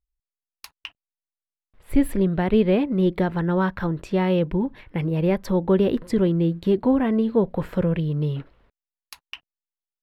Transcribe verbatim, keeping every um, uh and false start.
Cecily Mbarire nĩ ngavana wa kaunti ya Embu na nĩ arĩ atongoria iturwa-inĩ ingĩ ngũrani gũkũ bũrũri-inĩ.